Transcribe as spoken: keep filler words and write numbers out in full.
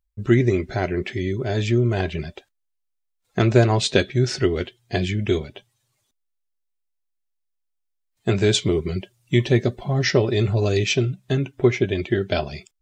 breathing pattern to you as you imagine it, and then I'll step you through it as you do it. In this movement, you take a partial inhalation and push it into your belly.